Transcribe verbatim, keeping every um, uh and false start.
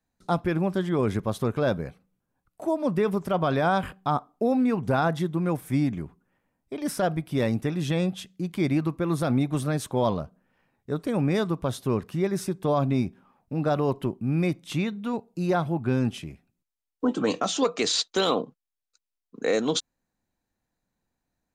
A pergunta de hoje, pastor Kleber: como devo trabalhar a humildade do meu filho? Ele sabe que é inteligente e querido pelos amigos na escola. Eu tenho medo, pastor, que ele se torne um garoto metido e arrogante. Muito bem. A sua questão é, não